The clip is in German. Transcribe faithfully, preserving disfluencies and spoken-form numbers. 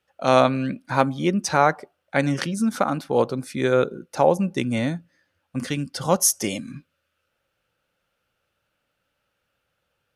ähm, haben jeden Tag eine riesen Verantwortung für tausend Dinge und kriegen trotzdem